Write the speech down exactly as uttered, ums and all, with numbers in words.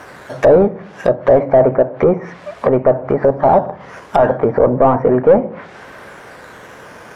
सत्ताईस, सत्ताईस चार इकतीस और इकतीस और सात अड़तीस और बांस के